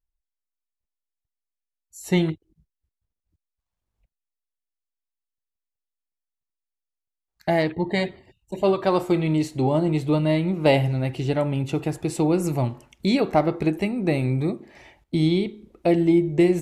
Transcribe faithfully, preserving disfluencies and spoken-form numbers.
Sim, é, porque você falou que ela foi no início do ano, início do ano é inverno, né? Que geralmente é o que as pessoas vão. E eu tava pretendendo ir ali